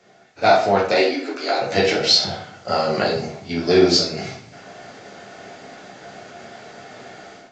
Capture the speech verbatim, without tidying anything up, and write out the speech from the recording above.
that fourth day you could be out of pitchers, um, and you lose, and